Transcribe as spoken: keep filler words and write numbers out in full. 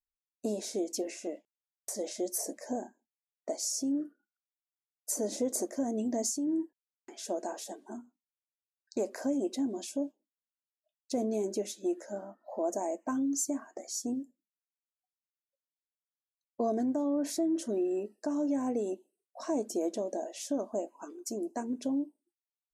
意识就是此时此刻的心，此时此刻您的心感受到什么？也可以这么说，正念就是一颗活在当下的心。我们都身处于高压力、快节奏的社会环境当中，